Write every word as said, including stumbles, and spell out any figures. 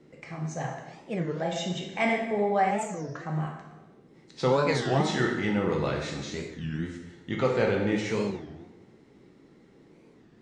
that comes up in a relationship, and it always will come up. So I guess once you're in a relationship, you've, you've got that initial